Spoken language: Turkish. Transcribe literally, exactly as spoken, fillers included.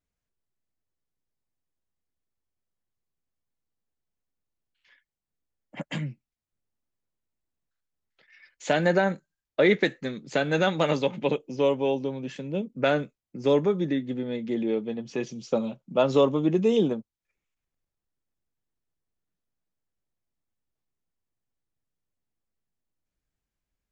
Sen neden ayıp ettim? Sen neden bana zorba zorba olduğumu düşündün? Ben zorba biri gibi mi geliyor benim sesim sana? Ben zorba biri değildim.